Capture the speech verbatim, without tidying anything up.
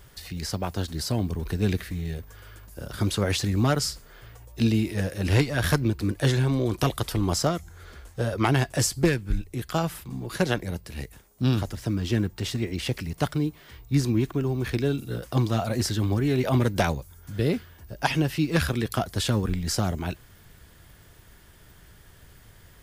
في سبعة عشر ديسمبر وكذلك في خمسة وعشرين مارس اللي الهيئة خدمت من أجلهم وانطلقت في المسار. معناها أسباب الإيقاف خارج عن إرادة الهيئة، خاطر ثم جانب تشريعي شكلي تقني يلزم يكمله من خلال أمضاء رئيس الجمهورية لأمر الدعوة. بي؟ احنا في آخر لقاء تشاوري اللي صار مع